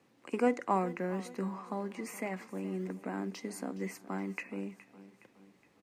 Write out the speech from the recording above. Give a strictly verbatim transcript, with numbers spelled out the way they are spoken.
We got orders to hold you safely in the branches of this pine tree.